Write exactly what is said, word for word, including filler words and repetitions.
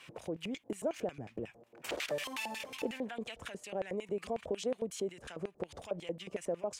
produits inflammables. Et deux mille vingt-quatre sera l'année des grands projets routiers, des travaux pour trois viaducs, à savoir